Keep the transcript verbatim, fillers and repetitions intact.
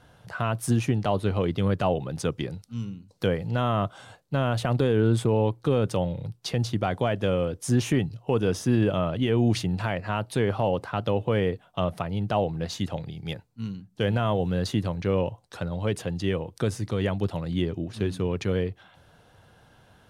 它资讯到最后一定会到我们这边。嗯，对，那那相对的就是说，各种千奇百怪的资讯或者是呃业务形态，它最后它都会呃反映到我们的系统里面。嗯，对，那我们的系统就可能会承接有各式各样不同的业务，所以说就会